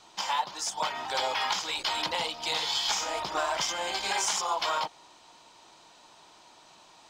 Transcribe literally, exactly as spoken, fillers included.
Had this one girl completely naked. Drink my drink and smoke my